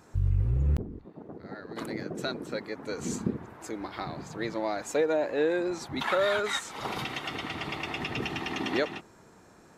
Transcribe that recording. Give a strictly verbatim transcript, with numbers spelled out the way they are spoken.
Alright, we're gonna get attempt to get this to my house. The reason why I say that is because, yep,